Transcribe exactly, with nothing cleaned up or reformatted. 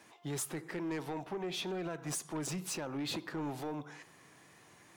este când ne vom pune și noi la dispoziția Lui și când vom